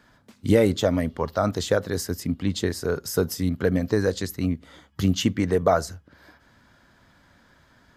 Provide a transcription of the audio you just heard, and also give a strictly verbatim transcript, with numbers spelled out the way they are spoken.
Ea e cea mai importantă și ea trebuie să-ți implice, să, să-ți implementeze aceste principii de bază.